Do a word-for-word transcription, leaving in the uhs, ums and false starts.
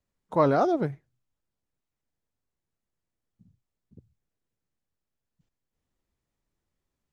Coalhada, velho?